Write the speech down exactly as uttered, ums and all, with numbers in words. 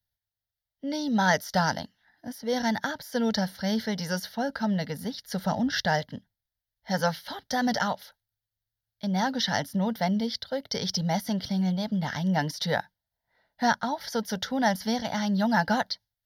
»Niemals, Darling. Es wäre ein absoluter Frevel, dieses vollkommene Gesicht zu verunstalten. Hör sofort damit auf!« Energischer als notwendig drückte ich die Messingklingel neben der Eingangstür. »Hör auf, so zu tun, als wäre er ein junger Gott.